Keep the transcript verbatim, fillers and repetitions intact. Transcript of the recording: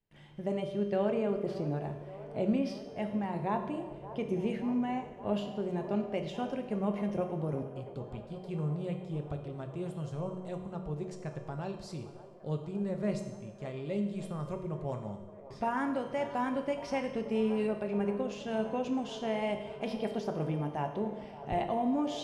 Δεν έχει ούτε όρια ούτε σύνορα. Εμείς έχουμε αγάπη και τη δείχνουμε όσο το δυνατόν περισσότερο και με όποιον τρόπο μπορούμε. Η τοπική κοινωνία και οι επαγγελματίες των ΣΕΟΝ έχουν αποδείξει κατ' επανάληψη ότι είναι ευαίσθητοι και αλληλέγγυοι στον ανθρώπινο πόνο. Πάντοτε, πάντοτε, ξέρετε ότι ο επαγγελματικός κόσμος ε, έχει και αυτό τα προβλήματά του, ε, όμως